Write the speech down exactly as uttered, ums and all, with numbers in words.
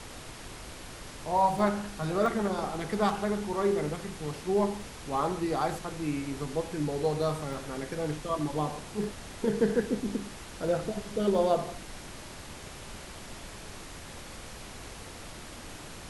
اه فاهم، خلي بالك انا انا كده هحتاجك قريب، انا داخل في مشروع وعندي عايز حد يظبط لي الموضوع ده، فاحنا على كده هنشتغل مع بعض. هنحتاج نشتغل مع بعض.